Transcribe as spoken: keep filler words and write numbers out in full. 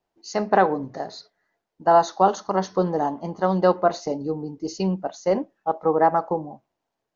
Cent preguntes, de les quals correspondran entre un deu per cent i un vint-i-cinc per cent al programa comú.